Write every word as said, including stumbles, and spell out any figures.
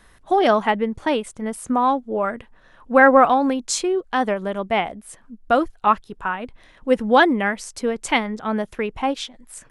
Hoyle had been placed in a small ward where were only two other little beds, both occupied, with one nurse to attend on the three patients.